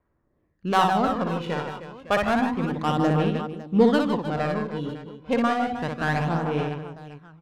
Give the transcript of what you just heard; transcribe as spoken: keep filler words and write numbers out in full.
لاہور ہمیشہ پٹھانوں کے مقابلہ میں مغل حکمرانوں کی حمایت کرتا رہا ہے۔